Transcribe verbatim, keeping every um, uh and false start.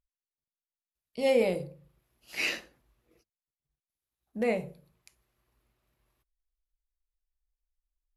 예, 예. 네.